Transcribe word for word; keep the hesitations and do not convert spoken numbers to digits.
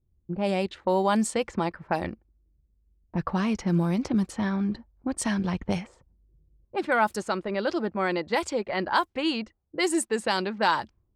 K H four one six microphone. A quieter, more intimate sound would sound like this. If you're after something a little bit more energetic and upbeat, this is the sound of that.